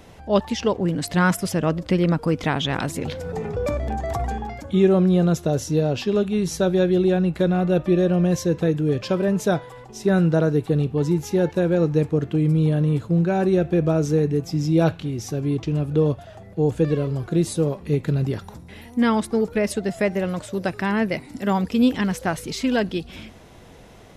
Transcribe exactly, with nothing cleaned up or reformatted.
otišlo u inostranstvo sa roditeljima koji traže azil. Irom Anastasija Šilagis avjaviliani Kanada pirero mesetaj due Čavrenca, sian daradekani pozicija tevel deportuimiani Hungarija pe baze decizijaki sa vičinavdo o federalno kriso e kanadijaku. Na osnovu presude Federalnog suda Kanade, Romkinji Anastasiji Šilagi